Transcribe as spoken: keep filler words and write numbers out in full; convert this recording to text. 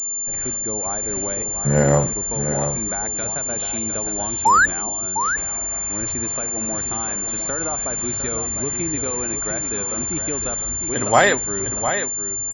Could go either way. Yeah. Bwipo yeah. walking back, does have that Sheen double longsword now. Uh, we're going to see this fight one more time. Just started off by Busio looking to go in aggressive. Empty heals up with and Wyatt Root. And Wyatt Root.